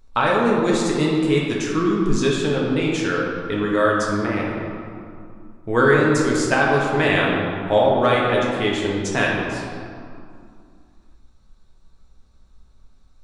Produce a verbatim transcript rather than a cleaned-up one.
I only wish to indicate the true position of nature in regard to man, wherein to establish man all right education tends.